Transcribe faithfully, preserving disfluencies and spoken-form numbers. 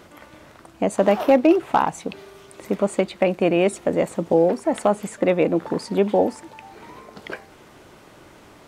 Essa daqui é bem fácil. Se você tiver interesse em fazer essa bolsa, é só se inscrever no curso de bolsa.